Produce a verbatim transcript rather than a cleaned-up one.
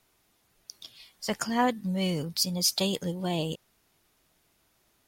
The cloud moves in a stately way.